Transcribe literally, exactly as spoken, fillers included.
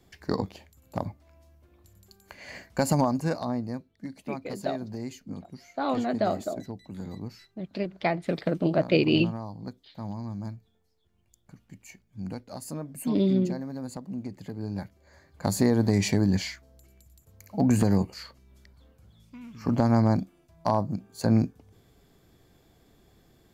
Çıkıyor okey. Tamam. Kasa mantığı aynı. Büyük ihtimal kasa yeri değişmiyordur. Keşke değişse çok güzel olur. Trip cancel कर दूंगा तेरी. Bunları aldık. Tamam hemen. kırk üç yirmi dört. Aslında bir sonraki hmm. güncellemede mesela bunu getirebilirler. Kasa yeri değişebilir. O güzel olur. Şuradan hemen abi senin